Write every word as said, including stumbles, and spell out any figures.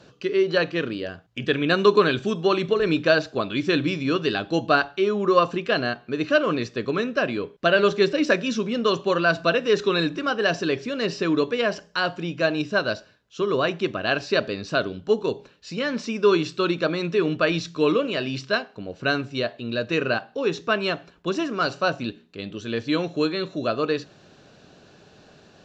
que ella querría. Y terminando con el fútbol y polémicas, cuando hice el vídeo de la Copa Euroafricana, me dejaron este comentario. Para los que estáis aquí subiéndoos por las paredes con el tema de las selecciones europeas africanizadas, solo hay que pararse a pensar un poco. Si han sido históricamente un país colonialista, como Francia, Inglaterra o España, pues es más fácil que en tu selección jueguen jugadores